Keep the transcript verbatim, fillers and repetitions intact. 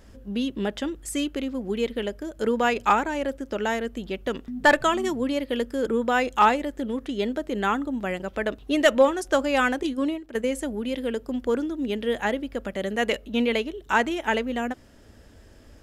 B மற்றும் C பிரிவு ஊழியர்களுக்கு ரூபாய் ஆறாயிரத்து தொள்ளாயிரத்து எட்டும் தற்காலிக ஊழியர்களுக்கு ரூபாய் ஆயிரத்து நூற்றி எண்பத்தி நான்கும் வழங்கப்படும். இந்த போனஸ் தொகையானது யூனியன் பிரதேச ஊழியர்களுக்கும் பொருந்தும் என்று அறிவிக்கப்பட்டிருந்தது. இந்நிலையில் அதே அளவிலான